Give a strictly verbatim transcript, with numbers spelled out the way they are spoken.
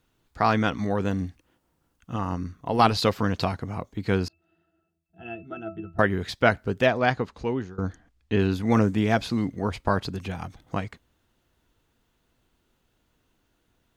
probably meant more than um, a lot of stuff we're going to talk about, because and it might not be the part you expect, but that lack of closure is one of the absolute worst parts of the job. Like,